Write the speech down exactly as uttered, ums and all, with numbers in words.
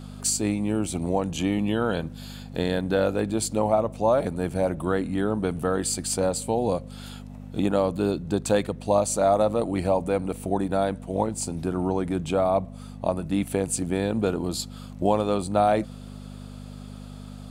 seniors and one junior, and and uh, they just know how to play, and they've had a great year and been very successful. Uh, you know, to, to take a plus out of it, we held them to forty-nine points and did a really good job on the defensive end, but it was one of those nights